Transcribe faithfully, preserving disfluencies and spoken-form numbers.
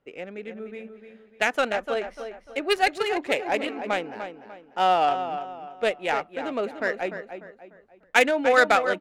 the animated movie. That's on Netflix. It was actually okay. I didn't mind that. Um, but yeah, for the most part, I I know more about like